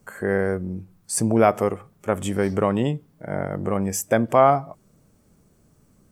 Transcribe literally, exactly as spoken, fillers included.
symulator prawdziwej broni. Broń jest tępa.